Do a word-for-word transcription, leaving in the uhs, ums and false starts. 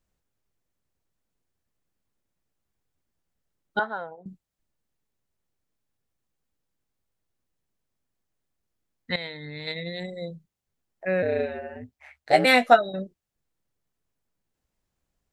Aham.อา เออ ก็เนี่ยความ